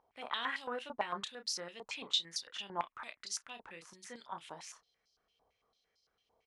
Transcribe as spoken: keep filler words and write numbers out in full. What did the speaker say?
They are, however, bound to observe attentions which are not practiced by persons in office.